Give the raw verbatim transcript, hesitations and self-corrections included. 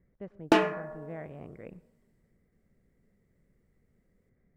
This makes me very angry.